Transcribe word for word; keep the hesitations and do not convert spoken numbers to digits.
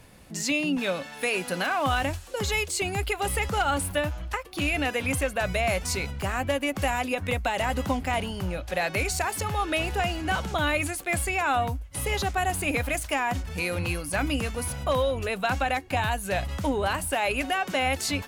Dinho, feito na hora, do jeitinho que você gosta. Aqui na Delícias da Beth, cada detalhe é preparado com carinho para deixar seu momento ainda mais especial. Seja para se refrescar, reunir os amigos ou levar para casa. O açaí da Beth